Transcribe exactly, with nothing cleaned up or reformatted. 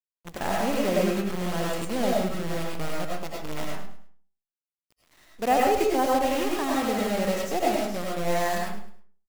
Terakhir dari minimalis ini lagi gimana banget pokoknya. Berarti di kelas ini sama dengan beres-beres dong ya.